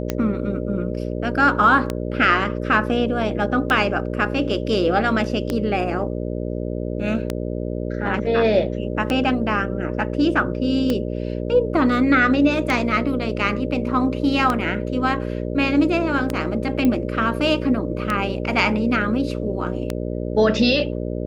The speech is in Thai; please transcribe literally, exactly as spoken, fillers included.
อืมอืมอืมแล้วก็อ๋อหาคาเฟ่ด้วยเราต้องไปแบบคาเฟ่เก๋ๆว่าเรามาเช็คอินแล้วนะร้านคาเฟ่คาเฟ่คาเฟ่ดังๆอ่ะสักที่สองที่เอ้ยตอนนั้นนะไม่แน่ใจนะดูรายการที่เป็นท่องเที่ยวนะที่ว่าแม้ไม่ใช่วางแสงมันจะเป็นเหมือนคาเฟ่ขนมไทยแต่อันนี้น้ำไม่ชัวร์ไงโบทิ